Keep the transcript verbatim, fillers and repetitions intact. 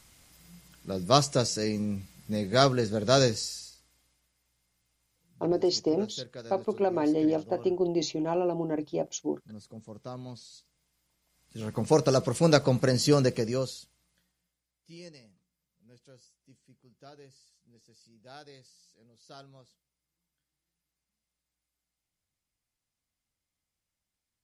las vastas e innegables verdades. Al mateix temps, va proclamar lleialtat incondicional a la monarquia Habsburg. Nos confortamos, nos reconforta la profunda comprensión de que Dios tiene nuestras dificultades, necesidades en los salmos.